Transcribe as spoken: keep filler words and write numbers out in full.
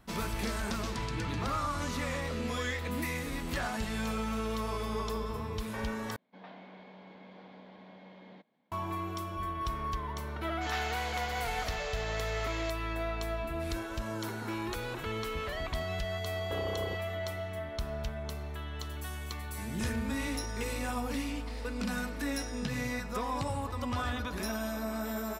Banante ne do tamai baga